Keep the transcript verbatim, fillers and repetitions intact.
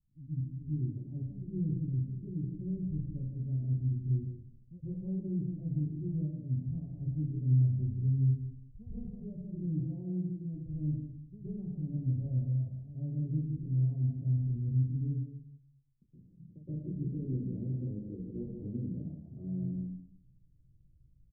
I hear from a Philly fan perspective that might be the case. For owners of Nakua and Pup, I think they're going to have big games. Plus, Jeff, from a volume standpoint, they're not going to run the ball at all. Are they? This is the line staff and what he can do. I think you're saying the downside of the fourth running back. Um,